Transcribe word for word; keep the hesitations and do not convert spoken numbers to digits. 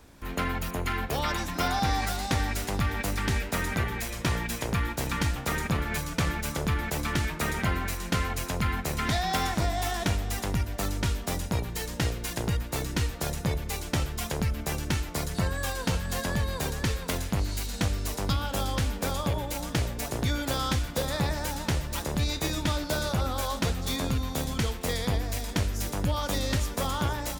What is right?